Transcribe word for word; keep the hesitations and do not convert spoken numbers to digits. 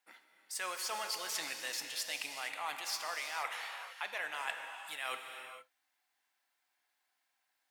So if someone's listening to this and just thinking like, oh, I'm just starting out, I better not, you know,